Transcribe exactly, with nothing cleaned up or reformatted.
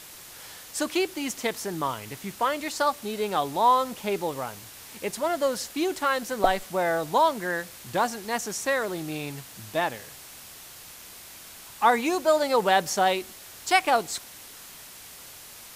So keep these tips in mind if you find yourself needing a long cable run. It's one of those few times in life where longer doesn't necessarily mean better. Are you building a website? Check out